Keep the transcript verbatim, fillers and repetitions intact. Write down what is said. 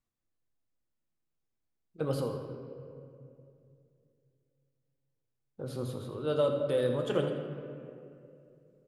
でもそう。そうそうそう。だだって、もちろん、